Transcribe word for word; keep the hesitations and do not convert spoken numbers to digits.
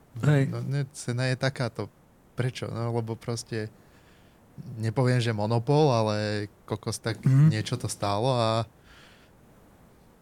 Hej. No, ne, cena je takáto. Prečo? No, lebo proste nepoviem, že monopol, ale kokos tak mm. niečo to stálo a